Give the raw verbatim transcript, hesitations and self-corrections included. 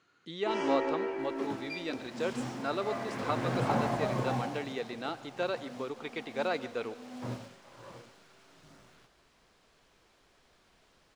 Ian Botham ಮತ್ತು Vivian Richards ನಲವತ್ತು ಸ್ಥಾಪಕ ಸದಸ್ಯರಿದ್ದ ಮಂಡಳಿಯಲ್ಲಿನ ಇತರ ಇಬ್ಬರು ಕ್ರಿಕೆಟಿಗರಾಗಿದ್ದರು.